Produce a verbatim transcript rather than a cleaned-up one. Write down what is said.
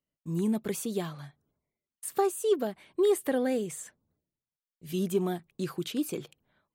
Нина просияла. «Спасибо, мистер Лейс!» Видимо, их учитель